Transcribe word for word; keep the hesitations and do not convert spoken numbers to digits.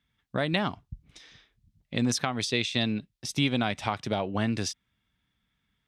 right now. In this conversation, Steve and I talked about when to